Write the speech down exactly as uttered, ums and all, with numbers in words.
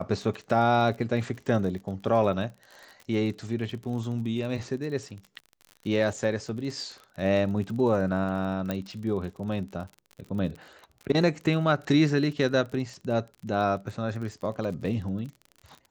a pessoa que, tá, que ele tá infectando, ele controla, né? E aí tu vira tipo um zumbi à mercê dele, assim. E é a série sobre isso. É muito boa, na, na H B O, recomendo, tá? Recomendo. Pena que tem uma atriz ali que é da, da, da personagem principal, que ela é bem ruim.